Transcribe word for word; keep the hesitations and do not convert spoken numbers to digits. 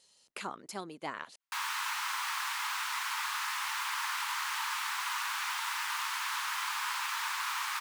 Come, tell me that.